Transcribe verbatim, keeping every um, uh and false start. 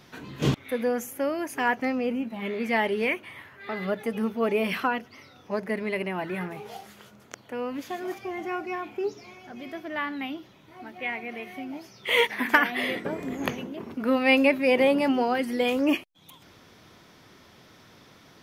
तो दोस्तों साथ में मेरी बहन भी जा रही है और बहुत धूप हो रही है यार, बहुत गर्मी लगने वाली है हमें। तो विशाल कुछ कहना चाहोगे आप भी? अभी तो फिलहाल नहीं, बाकी आगे देखेंगे, जाएंगे तो घूमेंगे घूमेंगे फिरेंगे, मौज लेंगे।